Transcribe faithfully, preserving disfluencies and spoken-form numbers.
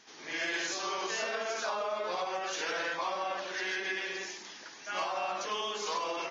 Jezusie, cała się modlić, na czuł